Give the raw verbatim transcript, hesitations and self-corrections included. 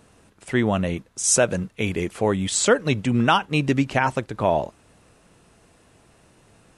three one eight, seven eight eight four. You certainly do not need to be Catholic to call.